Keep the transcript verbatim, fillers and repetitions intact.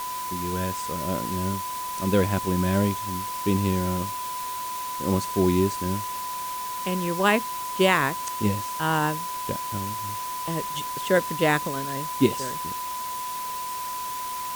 the U S. I, I, you know, I'm very happily married and been here uh, almost four years now. And your wife, Jack? Yes. Uh, Jack Cullen. Uh, short for Jacqueline, I'm yes. sure. Yes.